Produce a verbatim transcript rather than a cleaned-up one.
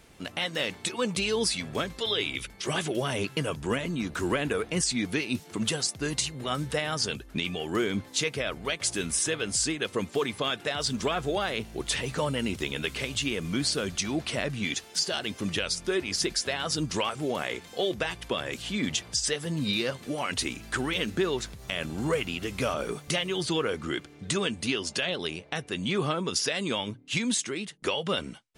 And they're doing deals you won't believe. Drive away in a brand new Corando S U V from just thirty-one thousand dollars. Need more room? Check out Rexton's seven-seater from forty-five thousand dollars. Drive away. Or take on anything in the K G M Musso Dual Cab Ute, starting from just thirty-six thousand dollars. Drive away. All backed by a huge seven-year warranty. Korean built and ready to go. Daniels Auto Group, doing deals daily at the new home of Sanyong, Hume Street, Goulburn.